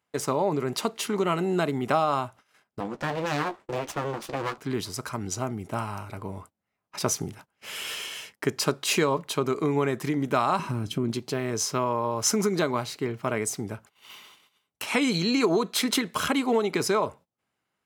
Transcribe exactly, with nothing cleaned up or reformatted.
그래서 오늘은 첫 출근하는 날입니다. 너무 떨리나요? 내일 처음 목소리가 막 들려주셔서 감사합니다. 라고 하셨습니다. 그 첫 취업 저도 응원해 드립니다. 좋은 직장에서 승승장구하시길 바라겠습니다. 케이 일이오칠칠팔이공오님께서요.